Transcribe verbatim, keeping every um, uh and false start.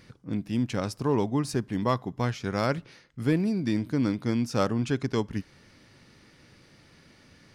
în timp ce astrologul se plimba cu pași rari, venind din când în când să arunce câte o privire